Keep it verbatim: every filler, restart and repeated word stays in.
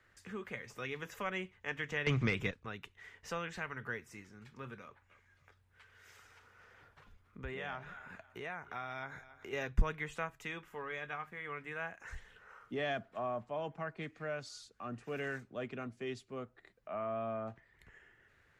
who cares? Like, if it's funny, entertaining, make it. Like, Celtics having a great season. Live it up. But yeah, yeah, uh, yeah. Plug your stuff too before we end off here. You want to do that? Yeah. Uh, follow Parquet Press on Twitter. Like it on Facebook. Uh,